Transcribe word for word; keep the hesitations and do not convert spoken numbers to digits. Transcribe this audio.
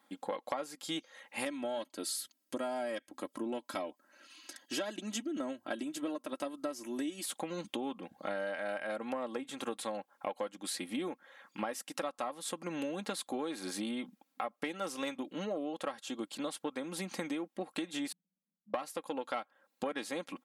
e quase que remotas para a época, para o local. Já a Lindbe não. A Lindbe ela tratava das leis como um todo. É, era uma lei de introdução ao Código Civil, mas que tratava sobre muitas coisas, e apenas lendo um ou outro artigo aqui nós podemos entender o porquê disso. Basta colocar, por exemplo,